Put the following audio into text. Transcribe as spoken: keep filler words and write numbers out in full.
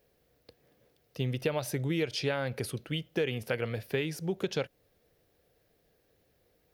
Ti invitiamo a seguirci anche su Twitter, Instagram e Facebook, cer-